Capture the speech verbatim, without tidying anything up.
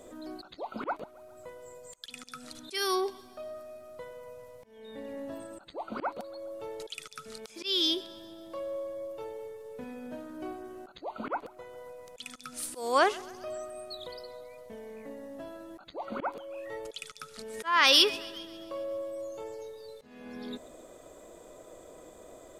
two, three, four, five,